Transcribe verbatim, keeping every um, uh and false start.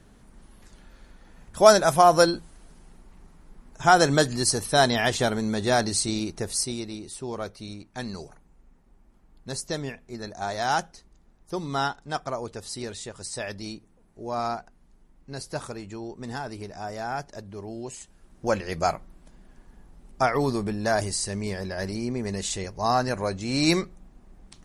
إخواني الأفاضل، هذا المجلس الثاني عشر من مجالس تفسير سورة النور. نستمع إلى الآيات ثم نقرأ تفسير الشيخ السعدي ونستخرج من هذه الآيات الدروس والعبر. أعوذ بالله السميع العليم من الشيطان الرجيم.